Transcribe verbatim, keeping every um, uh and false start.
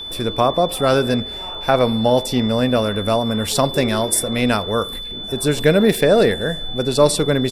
through the pop-ups rather than have a multi-million dollar development or something else that may not work. It's, there's going to be failure, but there's also going to be